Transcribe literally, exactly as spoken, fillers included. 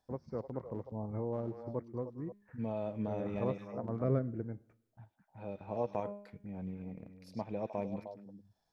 خلاص يعتبر خلصنا اللي هو السوبر كلاس دي. ما ما آه يعني خلاص عملنا لها امبلمنت. ه- هقطعك، يعني تسمح لي اقطعك بس.